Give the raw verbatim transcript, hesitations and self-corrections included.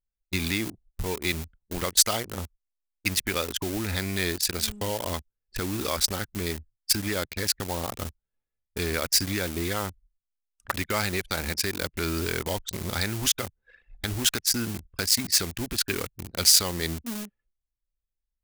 elev på en Rudolf Steiner-inspireret skole. Han øh, sætter sig for at tage ud og snakke med tidligere klassekammerater øh, og tidligere lærere. Og det gør han efter, at han selv er blevet øh, voksen. Og han husker, han husker tiden præcis, som du beskriver den. Altså som en, mm.